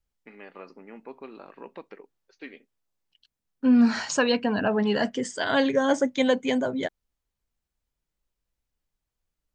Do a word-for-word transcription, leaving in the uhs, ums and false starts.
Me rasguñó un poco la ropa, pero estoy bien. Mm, sabía que no era buena idea que salgas aquí en la tienda.